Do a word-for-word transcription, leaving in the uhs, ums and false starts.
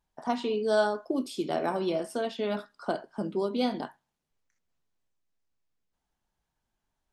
它是一个固体的，然后颜色是很很多变的。